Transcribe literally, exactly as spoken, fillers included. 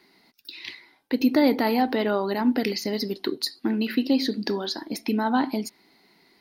Petita de talla però gran per les seves virtuts, magnífica i sumptuosa, estimava els